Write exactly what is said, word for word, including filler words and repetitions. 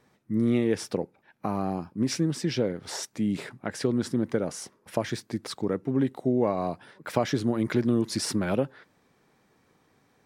nie je strop. A myslím si, že z tých, ak si odmyslíme teraz fašistickú republiku a k fašizmu inklidujúci Smer,